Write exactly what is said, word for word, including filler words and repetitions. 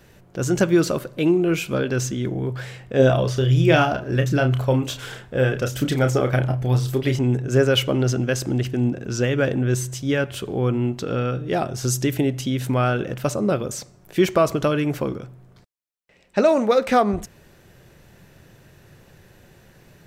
Das Interview ist auf Englisch, weil der C E O äh, aus Riga, Lettland kommt. Äh, das tut dem Ganzen aber keinen Abbruch. Es ist wirklich ein sehr, sehr spannendes Investment. Ich bin selber investiert und äh, ja, es ist definitiv mal etwas anderes. Viel Spaß mit der heutigen Folge. Hello and welcome.